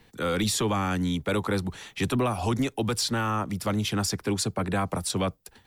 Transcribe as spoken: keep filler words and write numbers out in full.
rýsování, perokresbu, že to byla hodně obecná výtvarničina, se kterou se pak dá pracovat